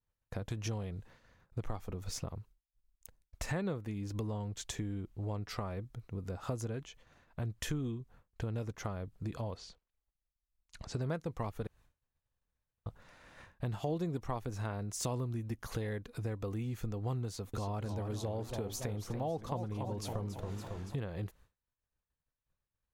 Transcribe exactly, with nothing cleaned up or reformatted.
to join the Prophet of Islam. Ten of these belonged to one tribe, with the Khazraj, and two to another tribe, the Aus. So they met the Prophet, and holding the Prophet's hand, solemnly declared their belief in the oneness of God and their resolve to abstain from all common evils, from, you know, in